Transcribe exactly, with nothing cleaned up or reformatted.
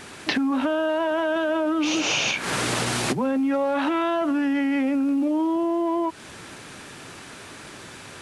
to have when you're having